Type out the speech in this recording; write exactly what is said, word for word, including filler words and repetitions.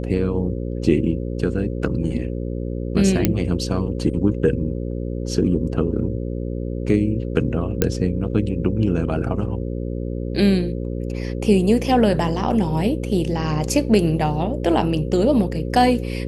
theo chị cho tới tận nhà. Và ừ. sáng ngày hôm sau chị quyết định sử dụng thử cái bình đó để xem nó có như đúng như lời bà lão đó không. Ừ. Thì như theo lời bà lão nói thì là chiếc bình đó, tức là mình tưới vào một cái cây